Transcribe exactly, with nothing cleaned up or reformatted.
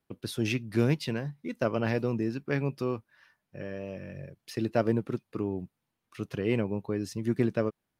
uma pessoa gigante, né? E estava na redondeza e perguntou é, se ele estava indo pro, pro, pro treino, alguma coisa assim, viu que ele estava